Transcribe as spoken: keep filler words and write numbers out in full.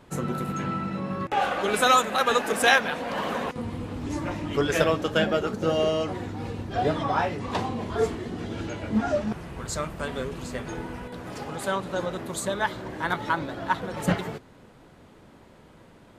دكتور كل سنه وانت طيب يا دكتور سامح. كل سنه وانت طيب يا دكتور يا معايا. كل سنه وانت طيب يا دكتور سامح. كل سنه وانت طيب يا دكتور سامح. انا محمد احمد مسدي.